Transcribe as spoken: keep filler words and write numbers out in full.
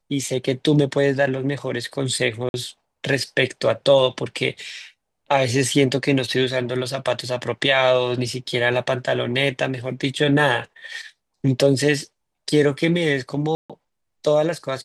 y sé que tú me puedes dar los mejores consejos respecto a todo, porque a veces siento que no estoy usando los zapatos apropiados, ni siquiera la pantaloneta, mejor dicho, nada. Entonces, quiero que me des como todas las cosas